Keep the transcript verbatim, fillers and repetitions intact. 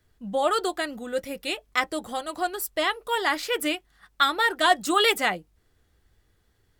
বড় দোকানগুলো থেকে এত ঘন ঘন স্প্যাম কল আসে যে আমার গা জ্বলে যায়।